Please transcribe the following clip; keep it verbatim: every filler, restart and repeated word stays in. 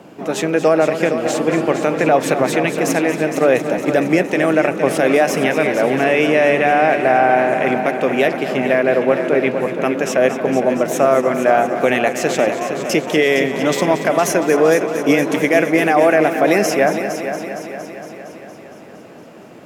de toda la región. Es súper importante las observaciones que salen dentro de esta. Y también tenemos la responsabilidad de señalarla. Una de ellas era la, el impacto vial que genera el aeropuerto. Era importante saber cómo conversaba con, la, con el acceso a esto. Si es que no somos capaces de poder identificar bien ahora las falencias,